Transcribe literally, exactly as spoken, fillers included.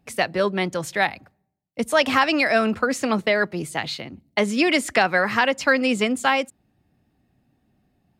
that build mental strength. It's like having your own personal therapy session as you discover how to turn these insights